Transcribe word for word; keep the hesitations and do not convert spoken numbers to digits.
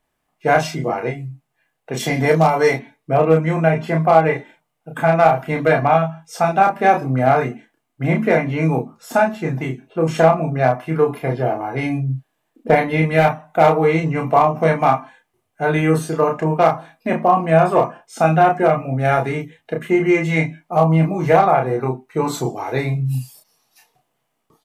ရရှိပါတယ်။တစ်ချိန်တည်းမှာပဲမဲလ်ဘန်မြို့၌ကျင်းပတဲ့အခမ်းအနားအပြင်ဘက်မှာဆန္ဒပြသူများတွေမင်းပြိုင်ခြင်းကိုစန့်ကျင်သည့်လှုပ်ရှားမှုများပြုလုပ်ခဲ့ကြပါတယ်။တိုင်ပြည်များကာကွယ်ရေးညွှန်ပေါင်းအဖွဲ့မှအလီယိုစီလိုတိုကနှစ်ပေါင်းများစွာဆန္ဒပြမှုများသည်တဖြည်းဖြည်းချင်းအောင်မြင်မှုရလာတယ်လို့ပြောဆိုပါတယ်။